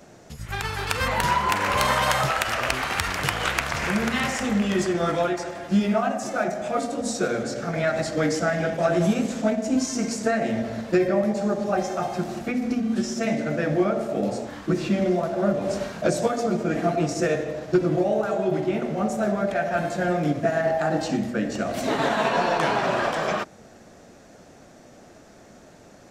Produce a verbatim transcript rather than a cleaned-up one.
Massive news in robotics. The United States Postal Service coming out this week saying that by the year twenty sixteen, they're going to replace up to fifty percent of their workforce with human-like robots. A spokesman for the company said that the rollout will begin once they work out how to turn on the bad attitude feature.